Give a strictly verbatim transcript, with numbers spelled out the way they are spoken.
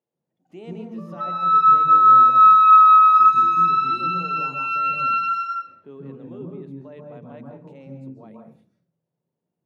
Danny decides to take a wife. He sees the beautiful Roxanne, who in the movie is played by Michael Caine's wife.